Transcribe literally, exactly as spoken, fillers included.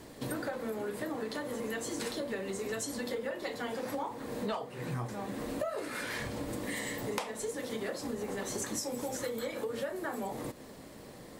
Un peu comme on le fait dans le cas des exercices de Kegel. Les exercices de Kegel, quelqu'un est au courant? Non. Non. Les exercices de Kegel sont des exercices qui sont conseillés aux jeunes mamans